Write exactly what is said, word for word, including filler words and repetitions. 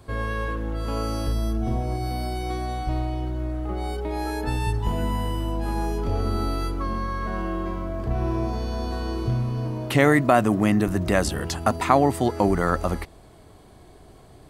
Carried by the wind of the desert, a powerful odor of a